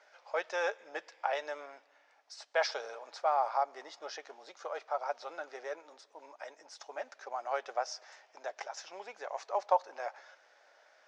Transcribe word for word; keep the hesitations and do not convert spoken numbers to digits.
Heute mit einem Special. Und zwar haben wir nicht nur schicke Musik für euch parat, sondern wir werden uns um ein Instrument kümmern heute, was in der klassischen Musik sehr oft auftaucht, in der